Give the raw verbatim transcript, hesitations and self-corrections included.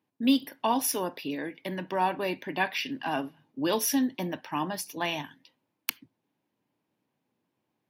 Meek also appeared in the Broadway production of Wilson in the Promised Land.